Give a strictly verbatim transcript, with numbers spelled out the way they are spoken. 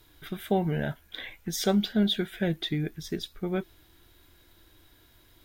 The formula is sometimes referred to as its probability.